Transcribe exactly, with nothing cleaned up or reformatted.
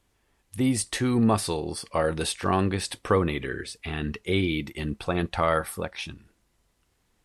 These two muscles are the strongest pronators and aid in plantar flexion.